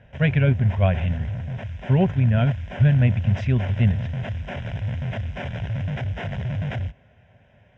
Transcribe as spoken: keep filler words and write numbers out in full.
Break it open, cried Henry. For aught we know, Herne may be concealed within it.